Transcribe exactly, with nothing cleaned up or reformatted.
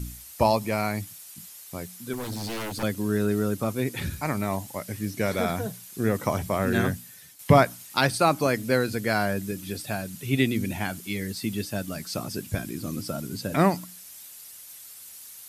bald guy. Like, was his ears like really, really puffy? I don't know if he's got a real cauliflower no. ear. But I stopped, like, there was a guy that just had, he didn't even have ears. He just had, like, sausage patties on the side of his head. I don't,